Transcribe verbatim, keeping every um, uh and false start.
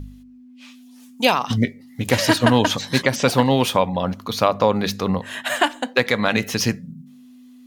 Jaa. Mikä se sun uusi, mikä se sun uusi homma on nyt, kun sä oot onnistunut tekemään itsesi